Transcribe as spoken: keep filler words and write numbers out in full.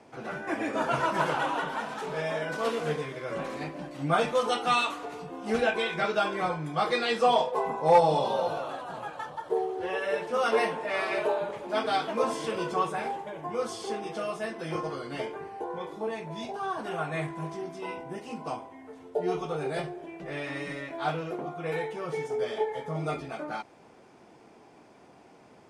えー、そういうの見てみてくださいね。舞妓坂言うだけ楽団には負けないぞ。おー。えー、今日はね、えー、なんかムッシュに挑戦ムッシュに挑戦ということでね、もうこれギターではね太刀打ちできんということでね、えー、あるウクレレ教室で友達になった